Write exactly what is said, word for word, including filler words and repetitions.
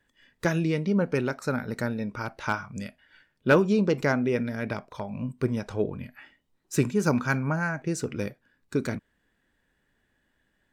การเรียนที่มันเป็นลักษณะในการเรียนพาร์ทไทม์เนี่ยแล้วยิ่งเป็นการเรียนในระดับของปริญญาโทเนี่ยสิ่งที่สำคัญมากที่สุดเลยคือการ